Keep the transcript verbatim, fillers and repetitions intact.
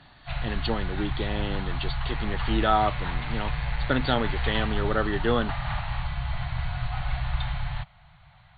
and enjoying the weekend and just kicking your feet up and, you know, spending time with your family or whatever you're doing.